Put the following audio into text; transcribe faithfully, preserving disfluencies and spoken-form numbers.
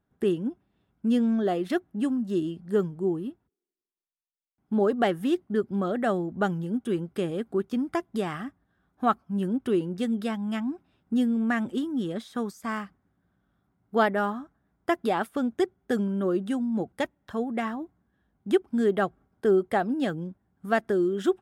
tiễn, nhưng lại rất dung dị gần gũi. Mỗi bài viết được mở đầu bằng những truyện kể của chính tác giả, hoặc những truyện dân gian ngắn nhưng mang ý nghĩa sâu xa. Qua đó, tác giả phân tích từng nội dung một cách thấu đáo, giúp người đọc tự cảm nhận và tự rút